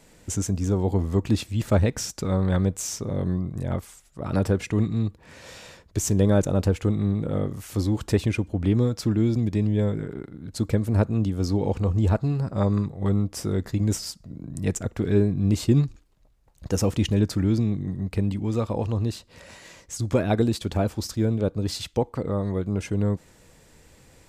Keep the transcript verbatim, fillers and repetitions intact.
es ist in dieser Woche wirklich wie verhext. Äh, wir haben jetzt ähm, ja, anderthalb Stunden, bisschen länger als anderthalb Stunden äh, versucht, technische Probleme zu lösen, mit denen wir äh, zu kämpfen hatten, die wir so auch noch nie hatten ähm, und äh, kriegen das jetzt aktuell nicht hin. Das auf die Schnelle zu lösen, kennen die Ursache auch noch nicht. Super ärgerlich, total frustrierend. Wir hatten richtig Bock, äh, wollten eine schöne